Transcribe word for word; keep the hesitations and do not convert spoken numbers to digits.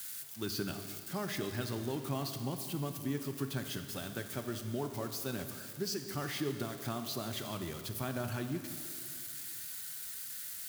Listen up. CarShield has a low-cost, month-to-month vehicle protection plan that covers more parts than ever. Visit carshield dot com slash audio to find out how you can...